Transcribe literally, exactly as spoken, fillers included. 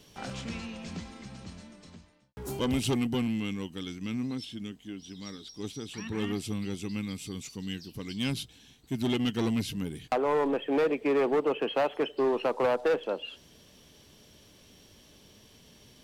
Πάμε στον επόμενο καλεσμένο μας, είναι ο κ. Τζιμάρας Κώστας, ο πρόεδρος των εργαζομένων στο νοσοκομείο Κεφαλονιάς, και του λέμε καλό μεσημέρι. Καλό μεσημέρι κύριε Βούτο, σε εσάς και στους ακροατές σας.